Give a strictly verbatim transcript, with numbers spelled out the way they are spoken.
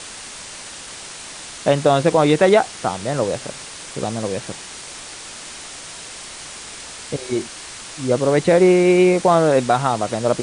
Entonces, cuando yo esté allá, también lo voy a hacer. Yo también lo voy a hacer. Y, y aprovechar y cuando baja, va cayendo la